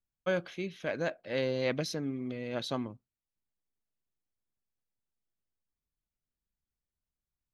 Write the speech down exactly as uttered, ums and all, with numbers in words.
رأيك فيه في أداء آه، باسم يا سمرة؟